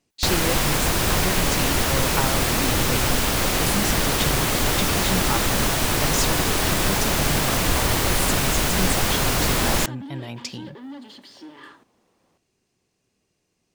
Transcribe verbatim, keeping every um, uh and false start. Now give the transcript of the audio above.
She is identity for our community, business addiction, education partner, nursery, completed in since its inception in two thousand nineteen.